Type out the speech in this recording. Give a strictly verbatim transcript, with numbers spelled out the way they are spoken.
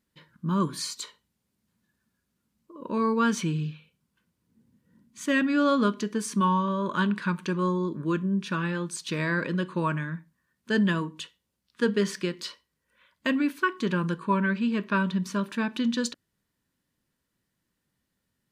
most. Or was he? Samuel looked at the small, uncomfortable wooden child's chair in the corner, the note, the biscuit, and reflected on the corner he had found himself trapped in just